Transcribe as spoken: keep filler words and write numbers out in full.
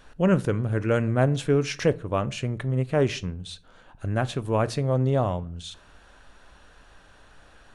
One of them had learned Mansfield's trick of answering communications, and that of writing on the arms.